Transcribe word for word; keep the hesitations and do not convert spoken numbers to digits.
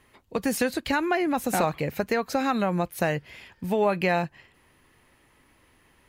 Och till slut så kan man ju massa ja. saker. För att det också handlar om att så här, våga